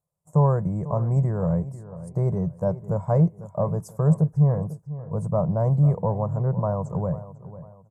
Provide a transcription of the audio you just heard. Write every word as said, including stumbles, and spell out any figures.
authority on meteorites stated that the height of its first appearance was about ninety or one hundred miles away.